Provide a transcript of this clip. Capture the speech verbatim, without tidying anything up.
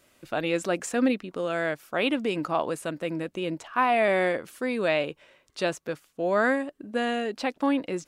funny is, like, so many people are afraid of being caught with something that the entire freeway just before the checkpoint is